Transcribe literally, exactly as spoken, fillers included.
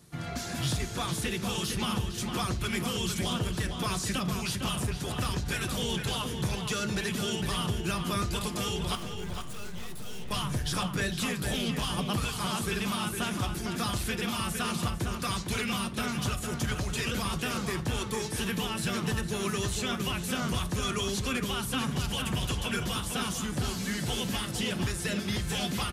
J'ai passé les cauchemars, tu parles peu mes gauches droits. T'inquiète pas si ça bouge pas, c'est pour taper le trottoir. Grande gueule mais des gros bras, lapin contre cobra. Je rappelle qui est le trompe. Après ça je fais des massacres, à Punta je fais des massages. À Punta tous les matins, je la fous tu les roules des patins. Des potos, c'est des vagins, des débolos. Je suis un vaccin, Barcelo, je connais pas ça. Je prends du Bordeaux comme le Barça. Je suis revenu pour repartir, mes ennemis vont pas.